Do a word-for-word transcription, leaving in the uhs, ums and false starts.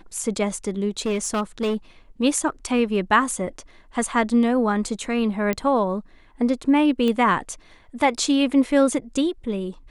suggested Lucia softly. "Miss Octavia Bassett has had no one to train her at all, and it may be that, that she even feels it deeply.